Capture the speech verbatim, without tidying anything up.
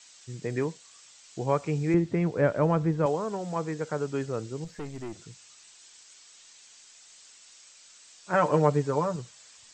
entendeu? O Rock in Rio ele tem é, é uma vez ao ano ou uma vez a cada dois anos? Eu não sei direito. Ah, é uma vez ao ano?